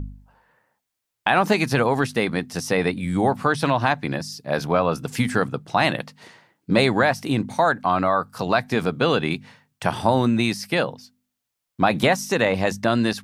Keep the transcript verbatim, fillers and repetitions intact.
I don't think it's an overstatement to say that your personal happiness, as well as the future of the planet, may rest in part on our collective ability to hone these skills. My guest today has done this